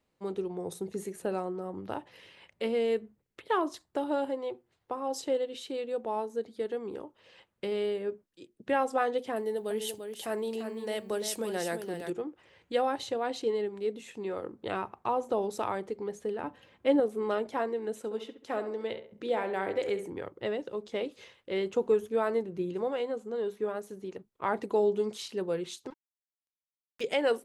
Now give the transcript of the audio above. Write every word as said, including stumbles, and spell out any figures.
durumu olsun fiziksel anlamda. Ee, Birazcık daha hani bazı şeyler işe yarıyor, bazıları yaramıyor. Ee, Biraz bence kendini barış, kendinle barışmayla alakalı bir durum. Yavaş yavaş yenerim diye düşünüyorum. Ya az da olsa artık mesela en azından kendimle savaşıp kendimi bir yerlerde ezmiyorum. Evet, okey. Ee, çok özgüvenli de değilim ama en azından özgüvensiz değilim. Artık olduğum kişiyle barıştım. Bir en az